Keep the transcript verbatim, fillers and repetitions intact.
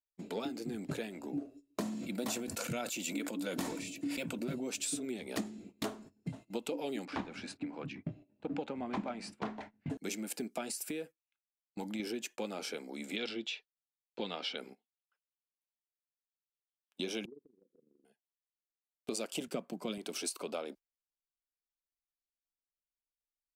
błędnym kręgu i będziemy tracić niepodległość. Niepodległość sumienia. Bo to o nią przede wszystkim chodzi. To po to mamy państwo. Byśmy w tym państwie mogli żyć po naszemu i wierzyć po naszemu. Jeżeli to za kilka pokoleń to wszystko dalej